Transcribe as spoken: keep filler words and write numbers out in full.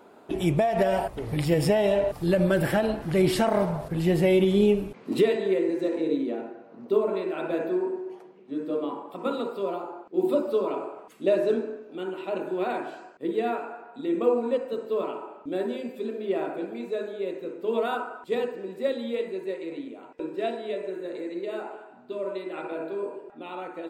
الإبادة في الجزائر لما دخل بدا يشرد في الجزائريين. الجالية الجزائرية الدور اللي لعبته جوتوما قبل الثورة وفي الثورة لازم ما نحرفوهاش، هي اللي مولت الثورة. ثمانين بالمئة في الميزانية الثورة جات من الجالية الجزائرية. الجالية الجزائرية الدور اللي لعبته معركة